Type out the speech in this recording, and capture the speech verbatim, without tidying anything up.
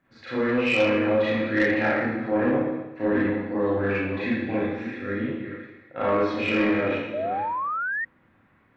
This tutorial will show you how to create a hacking portal for Eagle version two point three. Um, this will show you how to